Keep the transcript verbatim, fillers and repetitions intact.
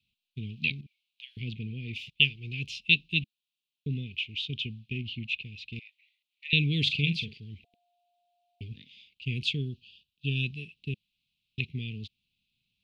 you know, yeah. their husband, wife. Yeah, I mean, that's it. It so much. There's such a big, huge cascade. And where's cancer from? You know, cancer, yeah, the, the genetic models